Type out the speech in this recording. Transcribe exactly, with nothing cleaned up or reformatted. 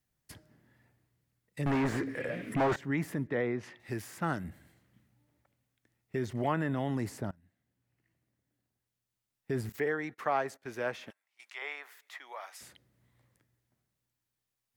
in these most recent days, his son, his one and only son, his very prized possession, he gave to us